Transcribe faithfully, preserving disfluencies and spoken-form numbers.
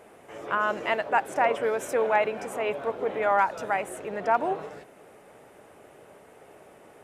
Um, and at that stage we were still waiting to see if Brooke would be all right to race in the double.